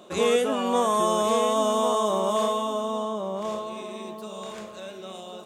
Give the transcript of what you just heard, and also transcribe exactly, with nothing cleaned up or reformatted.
إلا